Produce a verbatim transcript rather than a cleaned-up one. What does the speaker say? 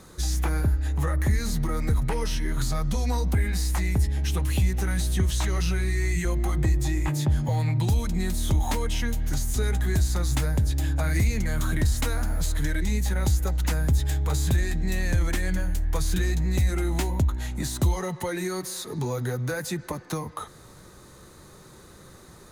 Враг избранных Божьих задумал прельстить, чтоб хитростью все же ее победить. Он блудницу хочет из церкви создать, а имя Христа осквернить, растоптать. Последнее время, последний рывок, и скоро польется благодать и поток.